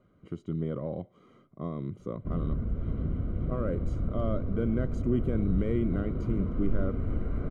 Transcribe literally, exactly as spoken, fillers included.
interested me at all. Um, so, I don't know. All right. Uh, the next weekend, May nineteenth, we have